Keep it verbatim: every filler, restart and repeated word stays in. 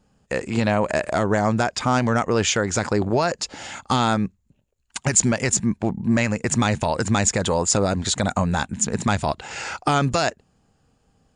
you know, around that time. We're not really sure exactly what. Um, It's it's mainly it's my fault. It's my schedule, so I'm just going to own that. It's it's my fault. Um, but